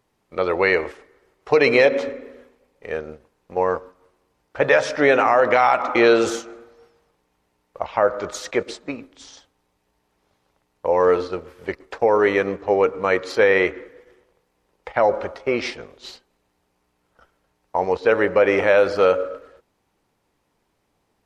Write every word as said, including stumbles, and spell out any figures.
Another way of putting it in more pedestrian argot is a heart that skips beats. Or as the Victorian poet might say, palpitations. Almost everybody has a